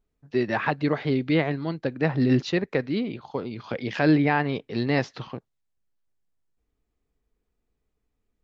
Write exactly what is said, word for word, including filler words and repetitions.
ده حد يروح يبيع المنتج ده للشركة دي، يخ... يخ... يخلي يعني الناس تخ...